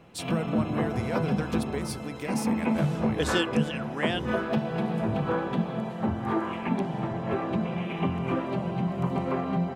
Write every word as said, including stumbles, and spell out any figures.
spread one way or the other. They're just basically guessing at that point. Is it is it random?